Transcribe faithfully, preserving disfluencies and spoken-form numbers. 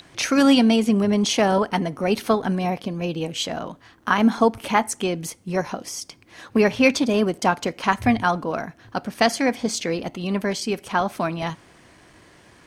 Truly Amazing Women Show and the Grateful American Radio Show. I'm Hope Katz-Gibbs, your host. We are here today with Doctor Catherine Algor, a professor of history at the University of California.